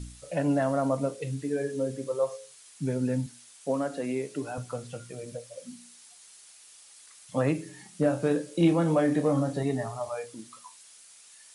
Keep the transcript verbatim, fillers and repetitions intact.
N lambda मतलब integrated multiple of wavelength होना चाहिए to have constructive interference, right. या फिर इवन मल्टीपल होना चाहिए लैम्बडा बाय टू का।